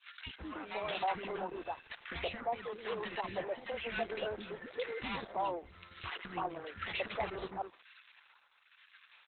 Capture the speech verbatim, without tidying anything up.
Finally, the